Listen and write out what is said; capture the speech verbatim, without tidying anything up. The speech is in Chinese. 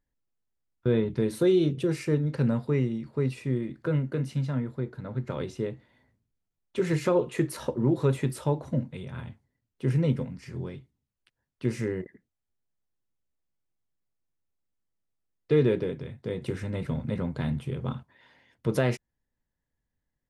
对对，所以就是你可能会会去更更倾向于会可能会找一些，就是稍去操如何去操控 A I，就是那种职位，就是对对对对对，就是那种那种感觉吧。